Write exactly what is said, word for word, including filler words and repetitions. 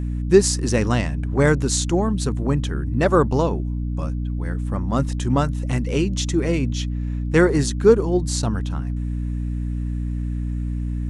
This is a land where the storms of winter never blow, but where from month to month and age to age, there is good old summertime.